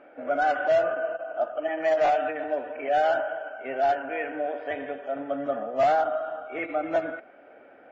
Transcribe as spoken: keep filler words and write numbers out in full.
बनाकर अपने में राग मोह किया, ये राग मोह से जो कर्म बंधन हुआ, ये बंधन